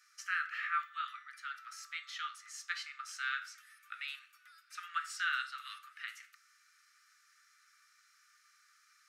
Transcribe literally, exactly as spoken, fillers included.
understand how well it returns my spin shots, especially my serves. I mean, some of my serves are a lot of competitive.